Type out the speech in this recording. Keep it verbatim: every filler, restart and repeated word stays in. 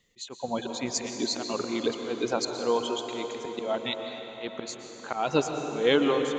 Visto como esos incendios tan horribles, pues, desastrosos que que se llevan, eh eh, pues, casas y pueblos,